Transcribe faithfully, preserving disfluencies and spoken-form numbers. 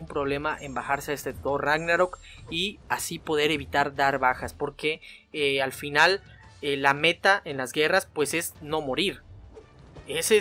problema en bajarse a este Thor Ragnarok y así poder evitar dar bajas, porque eh, al final eh, la meta en las guerras pues es no morir. Ese